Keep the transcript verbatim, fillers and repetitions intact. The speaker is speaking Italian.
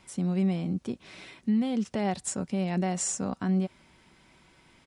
movimenti. Nel terzo, che adesso andiamo